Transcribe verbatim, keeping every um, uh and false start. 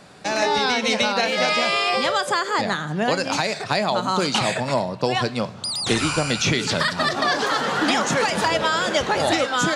来来，弟弟弟弟，大家，你要不要擦汗呐？没关系。还还好，我们对小朋友都很有，给力他们确诊啊。你有快筛吗？你有快筛吗？